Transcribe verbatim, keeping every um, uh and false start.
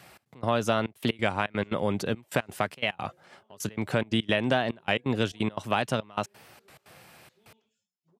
Krankenhäusern, Pflegeheimen und im Fernverkehr. Außerdem können die Länder in Eigenregie noch weitere Maßnahmen